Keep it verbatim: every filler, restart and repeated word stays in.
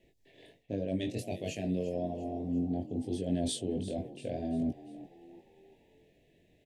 E veramente sta facendo una confusione assurda. Cioè,